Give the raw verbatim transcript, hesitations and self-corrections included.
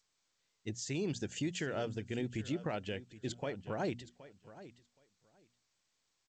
It seems the future of the G N U P G project is quite bright.